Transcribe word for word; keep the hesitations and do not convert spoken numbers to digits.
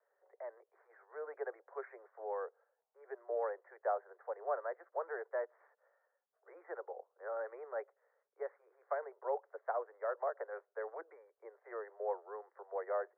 and he's really going to be pushing for even more in two thousand twenty-one. And I just wonder if that's reasonable. You know what I mean? Like, yes, he, he finally broke the thousand-yard mark, and there's, there would be, in theory, more room for more yards